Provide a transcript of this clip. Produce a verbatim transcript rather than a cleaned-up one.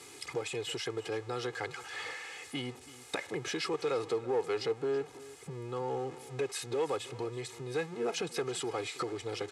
właśnie słyszymy te narzekania. I tak mi przyszło teraz do głowy, żeby no, decydować, bo nie, nie, nie zawsze chcemy słuchać kogoś narzekać.